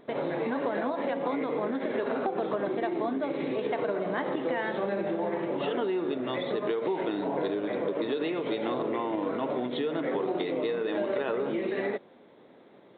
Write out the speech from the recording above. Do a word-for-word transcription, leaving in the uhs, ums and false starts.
¿No conoce a fondo o no se preocupa por conocer a fondo esta problemática? Yo no digo que no se preocupen, pero lo que yo digo es que no, no, no funciona porque queda demostrado